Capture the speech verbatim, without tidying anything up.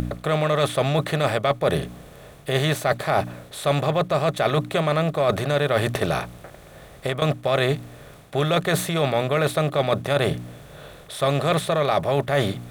ଆକ୍ରମଣର ସମ୍ମୁଖୀନ ହେବା ପରେ ଏହି ଶାଖା ସମ୍ଭବତଃ ଚାଲୁକ୍ୟମାନଙ୍କ ଅଧୀନରେ ରହିଥିଲା ଏବଂ ପରେ ପୁଲକେଶୀ ଓ ମଙ୍ଗଳେଶଙ୍କ ମଧ୍ୟରେ ସଂଘର୍ଷର ଲାଭ ଉଠାଇ